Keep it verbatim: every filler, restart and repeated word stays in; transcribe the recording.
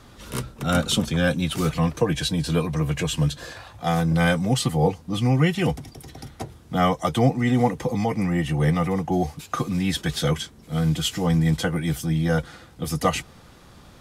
Uh, something that needs working on, probably just needs a little bit of adjustment. And uh, most of all, there's no radio. Now, I don't really want to put a modern radio in. I don't want to go cutting these bits out and destroying the integrity of the uh, of the dash.